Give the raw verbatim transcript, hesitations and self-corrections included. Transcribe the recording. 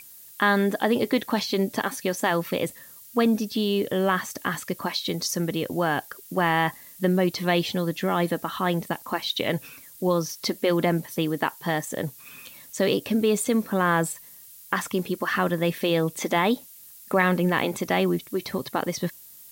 And I think a good question to ask yourself is, when did you last ask a question to somebody at work where the motivation or the driver behind that question was to build empathy with that person? So it can be as simple as asking people how do they feel today, grounding that in today. We've, we've talked about this before.